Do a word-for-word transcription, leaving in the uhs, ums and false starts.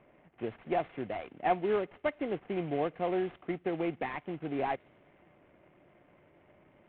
just yesterday. And we're expecting to see more colors creep their way back into the eye.